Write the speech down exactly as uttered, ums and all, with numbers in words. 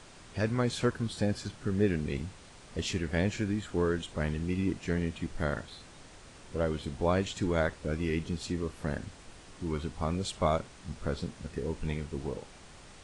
Had my circumstances permitted me, I should have answered these words by an immediate journey to Paris, but I was obliged to act by the agency of a friend, who was upon the spot and present at the opening of the will.